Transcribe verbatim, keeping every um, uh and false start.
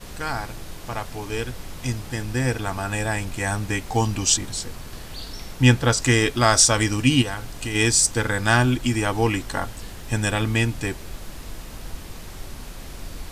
para poder entender la manera en que han de conducirse. Mientras que la sabiduría, que es terrenal y diabólica, generalmente